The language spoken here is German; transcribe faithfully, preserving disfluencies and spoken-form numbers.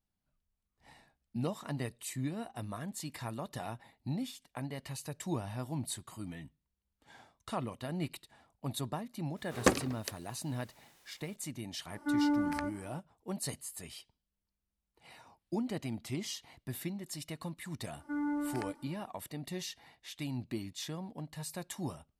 Noch an der Tür ermahnt sie Carlotta, nicht an der Tastatur herumzukrümeln. Carlotta nickt, und sobald die Mutter das Zimmer verlassen hat, stellt sie den Schreibtischstuhl höher und setzt sich. Unter dem Tisch befindet sich der Computer. Vor ihr auf dem Tisch stehen Bildschirm und Tastatur.